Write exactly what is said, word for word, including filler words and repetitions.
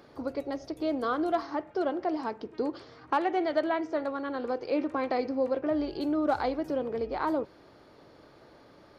Wicket ನಷ್ಟಕ್ಕೆ ನಾನೂರ ಹತ್ತು ರನ್ ಕಲೆ ಹಾಕಿತ್ತು. ಅಲ್ಲದೆ ನೆದರ್ಲ್ಯಾಂಡ್ಸ್ ತಂಡವನ್ನು ನಲವತ್ತೇಳು ಪಾಯಿಂಟ್ ಐದು ಓವರ್ಗಳಲ್ಲಿ ಇನ್ನೂರ ಐವತ್ತು ರನ್ಗಳಿಗೆ ಆಲ್ಔಟ್